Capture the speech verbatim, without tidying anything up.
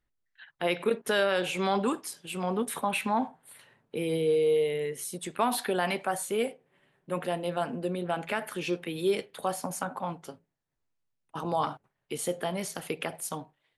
Ah, écoute, euh, je m'en doute, je m'en doute franchement. Et si tu penses que l'année passée, donc l'année vingt deux mille vingt-quatre, je payais trois cent cinquante par mois. Et cette année, ça fait quatre cents.